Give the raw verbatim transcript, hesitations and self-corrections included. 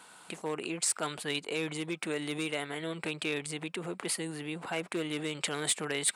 For it comes with eight G B, twelve G B RAM and one twenty-eight G B, two fifty-six G B, five twelve G B internal storage.